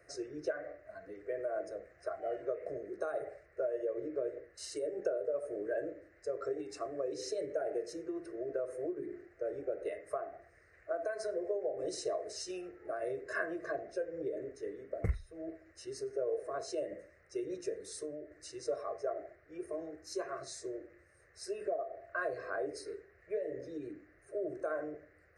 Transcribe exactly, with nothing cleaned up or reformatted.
十一章啊，里边呢就讲到一个古代的有一个贤德的妇人，就可以成为现代的基督徒的妇女的一个典范啊。但是如果我们小心来看一看箴言这一本书，其实就发现这一卷书其实好像一封家书，是一个爱孩子、愿意负担